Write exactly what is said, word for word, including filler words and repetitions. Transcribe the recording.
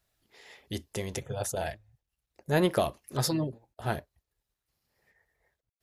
行ってみてください。何か、あ、その、はい。